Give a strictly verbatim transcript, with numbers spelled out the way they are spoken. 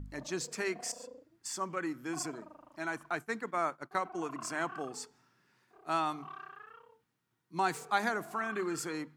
It just takes somebody visiting. And I, I think about a couple of examples. Um, my, I had a friend who was a